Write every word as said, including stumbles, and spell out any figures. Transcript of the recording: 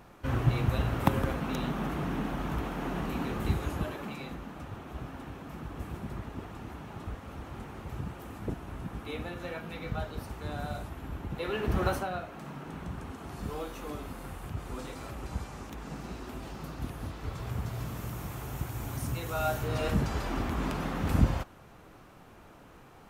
Table पर रख दी, ठीक है, टेबल पर रखेंगे। टेबल पे रखने के बाद उसका टेबल पे थोड़ा सा रोल छोल हो जाएगा। इसके बाद